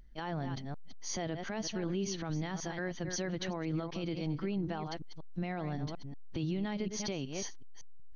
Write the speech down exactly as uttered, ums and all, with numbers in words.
Island, said a press release from NASA Earth Observatory located in Greenbelt, Maryland, the United States.